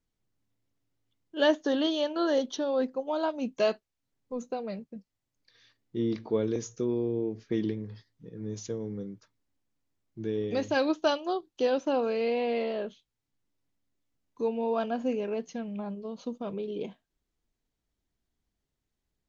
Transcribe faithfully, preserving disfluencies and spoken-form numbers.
La estoy leyendo, de hecho, voy como a la mitad, justamente. ¿Y cuál es tu feeling en este momento? Me De, está gustando, quiero saber cómo van a seguir reaccionando su familia.